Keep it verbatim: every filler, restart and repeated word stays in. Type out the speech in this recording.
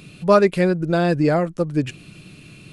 Nobody can deny the art of the